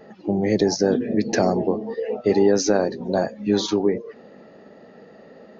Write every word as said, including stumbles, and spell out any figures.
umuherezabitambo eleyazari na yozuwe